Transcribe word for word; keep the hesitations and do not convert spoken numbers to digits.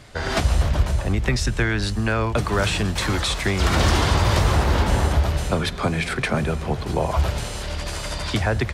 And he thinks that there is no aggression too extreme. I was punished for trying to uphold the law. He had to